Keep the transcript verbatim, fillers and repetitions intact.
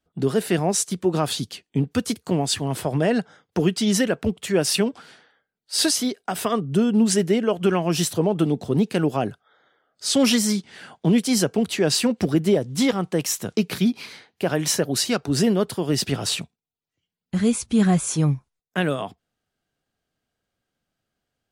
de référence typographique, une petite convention informelle pour utiliser la ponctuation, ceci afin de nous aider lors de l'enregistrement de nos chroniques à l'oral. Songez-y, on utilise la ponctuation pour aider à dire un texte écrit, car elle sert aussi à poser notre respiration. Respiration. Alors,